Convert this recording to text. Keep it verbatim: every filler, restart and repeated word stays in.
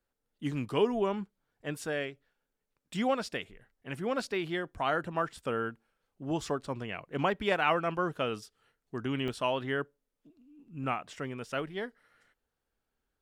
You can go to them and say, do you want to stay here? And if you want to stay here prior to March third, we'll sort something out. It might be at our number because we're doing you a solid here, not stringing this out here.